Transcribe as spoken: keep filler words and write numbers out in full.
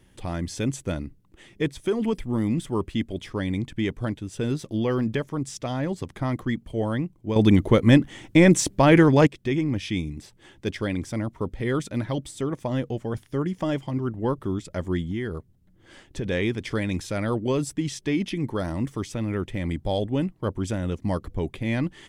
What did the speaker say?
time since then. It's filled with rooms where people training to be apprentices learn different styles of concrete pouring, welding equipment, and spider-like digging machines. The training center prepares and helps certify over thirty-five hundred workers every year. Today, the training center was the staging ground for Senator Tammy Baldwin, Representative Mark Pocan,